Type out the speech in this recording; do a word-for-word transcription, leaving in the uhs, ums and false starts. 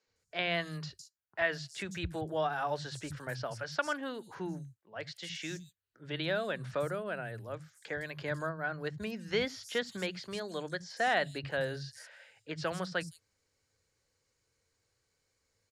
And as two people, well, I'll also speak for myself. As someone who, who likes to shoot video and photo, and I love carrying a camera around with me, this just makes me a little bit sad because it's almost like